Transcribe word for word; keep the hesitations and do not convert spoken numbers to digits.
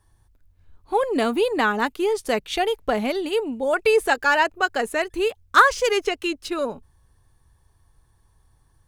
હું નવી નાણાકીય શૈક્ષણિક પહેલની મોટી સકારાત્મક અસરથી આશ્ચર્યચકિત છું.